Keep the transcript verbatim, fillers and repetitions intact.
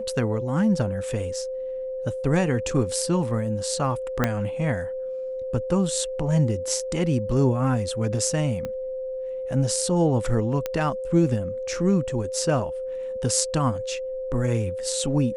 There were lines on her face, a thread or two of silver in the soft brown hair, but those splendid, steady blue eyes were the same, and the soul of her looked out through them, true to itself, the staunch, brave, sweet